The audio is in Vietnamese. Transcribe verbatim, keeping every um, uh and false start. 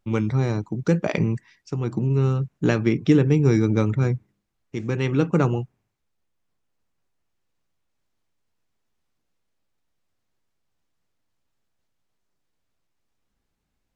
mình thôi à, cũng kết bạn xong rồi cũng ờ, làm việc với lại mấy người gần gần thôi. Thì bên em lớp có đông không?